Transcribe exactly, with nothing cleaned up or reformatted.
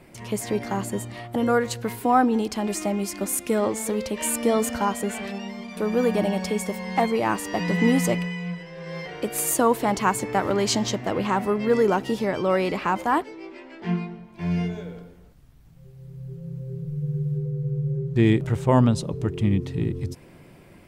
history classes, and in order to perform you need to understand musical skills, so we take skills classes. We're really getting a taste of every aspect of music. It's so fantastic, that relationship that we have. We're really lucky here at Laurier to have that. The performance opportunity, it's